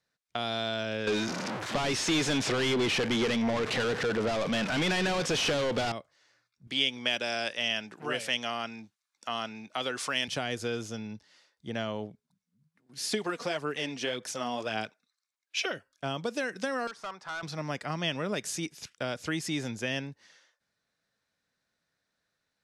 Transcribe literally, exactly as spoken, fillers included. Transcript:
Uh, by season three, we should be getting more character development. I mean, I know it's a show about being meta and riffing right. on on other franchises and, you know, super clever in jokes and all of that. Sure. Um, but there there are some times when I'm like, oh man, we're like se- th- uh, three seasons in.